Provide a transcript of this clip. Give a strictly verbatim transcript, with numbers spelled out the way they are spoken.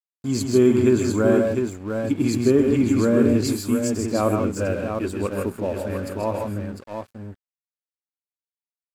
He's big, his red, his red. He's big, he's red, his feet stick out of the bed, is what football fans often